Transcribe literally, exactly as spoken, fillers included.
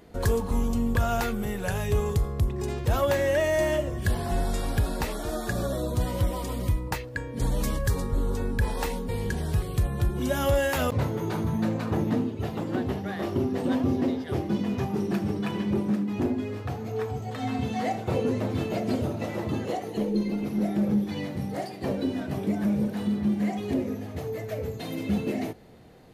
Kogumba melayo Yahweh Yahweh